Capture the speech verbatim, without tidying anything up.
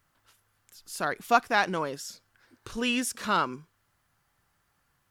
Sorry, fuck that noise. Please come.